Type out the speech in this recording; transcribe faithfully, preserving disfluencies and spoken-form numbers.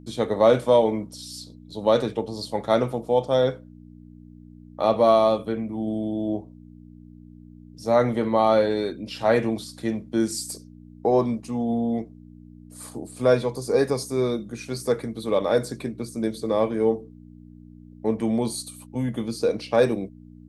sicher Gewalt war und so weiter. Ich glaube, das ist von keinem von Vorteil. Aber wenn du, sagen wir mal, ein Scheidungskind bist und du vielleicht auch das älteste Geschwisterkind bist oder ein Einzelkind bist in dem Szenario und du musst früh gewisse Entscheidungen